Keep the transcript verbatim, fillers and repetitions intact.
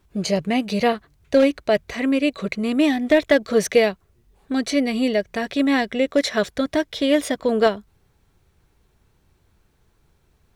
जब मैं गिरा तो एक पत्थर मेरे घुटने में अंदर तक घुस गया। मुझे नहीं लगता कि मैं अगले कुछ हफ्तों तक खेल सकूंगा।